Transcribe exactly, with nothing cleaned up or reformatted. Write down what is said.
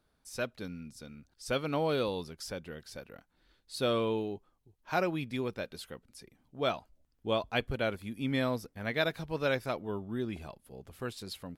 septons and seven oils, et cetera, et cetera. So how do we deal with that discrepancy? Well, well, I put out a few emails, and I got a couple that I thought were really helpful. The first is from